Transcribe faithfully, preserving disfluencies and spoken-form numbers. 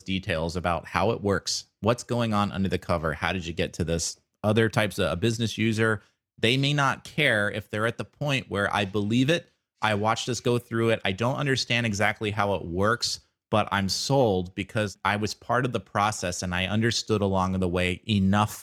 details about how it works, what's going on under the cover. How did you get to this? Other types of a business user, they may not care if they're at the point where I believe it. I watched us go through it. I don't understand exactly how it works, but I'm sold because I was part of the process and I understood along the way enough